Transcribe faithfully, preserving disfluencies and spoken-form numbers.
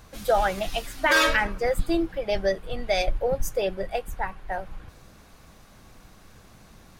to join X Pac and Justin Credible in their own stable X Factor.